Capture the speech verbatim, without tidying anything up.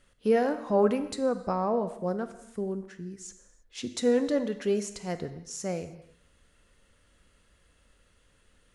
Here, holding to a bough of one of the thorn trees, she turned and addressed Haddon, saying,